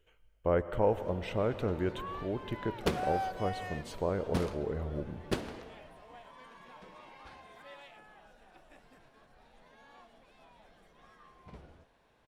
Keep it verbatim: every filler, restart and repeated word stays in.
Bei Kauf am Schalter wird pro Ticket ein Aufpreis von zwei Euro erhoben.